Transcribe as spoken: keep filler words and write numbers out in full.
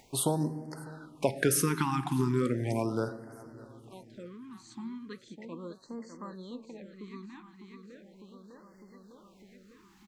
Son dakikasına kadar kullanıyorum genelde. Tamam, son dakikada, son saniyeye kadar kullanıyorum.